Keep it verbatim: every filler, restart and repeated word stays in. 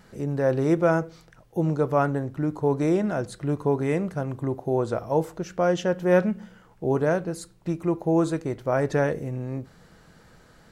in der Leber umgewandelt Glykogen. Als Glykogen kann Glucose aufgespeichert werden oder das, die Glucose geht weiter in